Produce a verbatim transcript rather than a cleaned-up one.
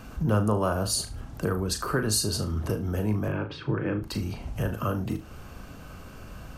Nonetheless, there was criticism that many maps were empty and undetailed.